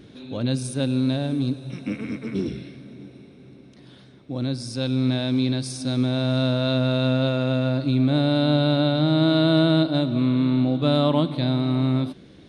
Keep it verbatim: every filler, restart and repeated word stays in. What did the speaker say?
ونزلنا من ونزلنا من السماء ماء مباركا